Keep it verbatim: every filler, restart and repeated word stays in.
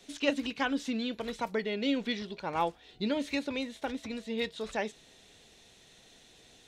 Não esqueça de clicar no sininho para não estar perdendo nenhum vídeo do canal. E não esqueça também de estar me seguindo nas redes sociais.